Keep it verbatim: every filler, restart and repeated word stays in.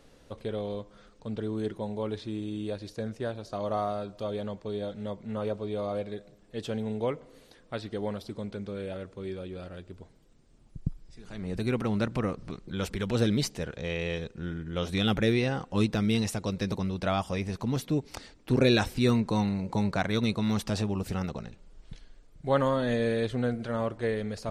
Los quiero contribuir con goles y asistencias. Hasta ahora todavía no, podía, no, no había podido haber hecho ningún gol, así que bueno, estoy contento de haber podido ayudar al equipo. Sí, Jaime, yo te quiero preguntar por los piropos del míster. Eh, los dio en la previa, hoy también está contento con tu trabajo. Dices, ¿cómo es tu, tu relación con, con Carrión y cómo estás evolucionando con él? Bueno, eh, es un entrenador que me está